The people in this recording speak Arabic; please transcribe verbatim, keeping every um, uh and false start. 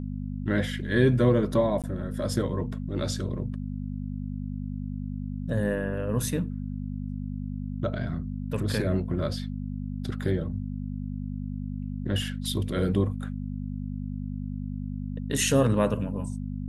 ماشي، ايه الدولة اللي تقع في, في آسيا وأوروبا، بين آسيا وأوروبا؟ آه روسيا. لا يا عم. روسيا يا تركيا. عم كلها آسيا. تركيا. ماشي، صوت آه، دورك. إيه الشهر اللي بعد رمضان؟